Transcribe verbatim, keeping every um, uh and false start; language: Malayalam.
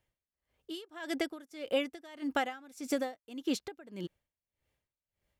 ഈ ഭാഗത്തെക്കുറിച്ച് എഴുത്തുകാരൻ പരാമർശിച്ചത് എനിക്കിഷ്ടപ്പെടുന്നില്ല.